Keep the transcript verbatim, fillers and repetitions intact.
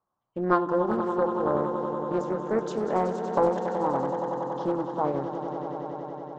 In Mongolian folklore, he is referred to as Old Khan, King of Fire.